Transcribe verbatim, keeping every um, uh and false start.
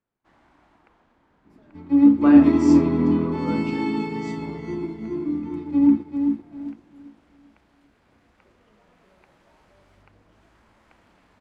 The planet seemed to be larger and smaller.